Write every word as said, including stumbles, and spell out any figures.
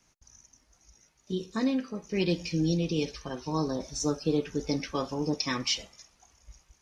The unincorporated community of Twavola is located within Twavola Township.